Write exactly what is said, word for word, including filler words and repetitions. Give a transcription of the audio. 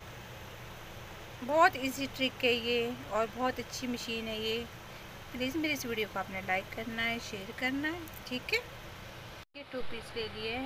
बहुत easy trick है ये और बहुत अच्छी मशीन है ये। प्लीज़ मेरी इस वीडियो को आपने लाइक करना है, शेयर करना है, ठीक है। ये टू पीस ले लिए